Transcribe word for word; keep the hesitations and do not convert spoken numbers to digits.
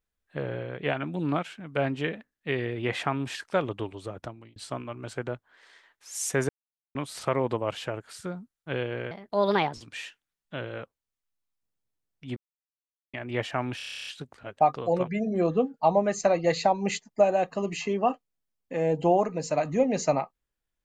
Eee, yani bunlar bence eee, yaşanmışlıklarla dolu zaten bu insanlar. Mesela Sezen Aksu'nun Sarı Odalar şarkısı eee, Ee, oğluna yazdım. yazmış. Eee, gibi- yani yaşanmışlıkla Bak alakalı onu tam. bilmiyordum ama mesela yaşanmışlıkla alakalı bir şey var. Ee, doğru mesela diyorum ya sana